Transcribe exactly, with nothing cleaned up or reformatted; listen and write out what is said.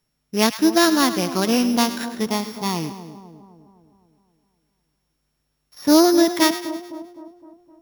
略画までご連絡ください。総務課